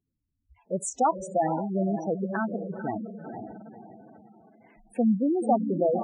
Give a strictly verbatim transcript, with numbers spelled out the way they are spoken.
It stops there when you take it out of the flame. From these observations,